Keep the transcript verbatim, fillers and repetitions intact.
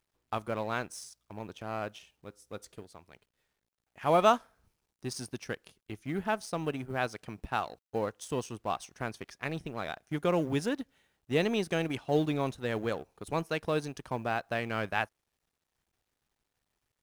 I've got a lance. I'm on the charge. Let's let's kill something. However, this is the trick. If you have somebody who has a compel or a sorcerer's blast or transfix, anything like that, if you've got a wizard, the enemy is going to be holding on to their will, because once they close into combat, they know that